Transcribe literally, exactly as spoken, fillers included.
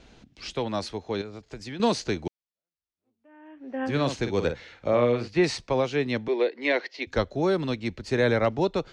что у нас выходит? Это девяностые годы. Да. девяностые годы. Здесь положение было не ахти какое, многие потеряли работу.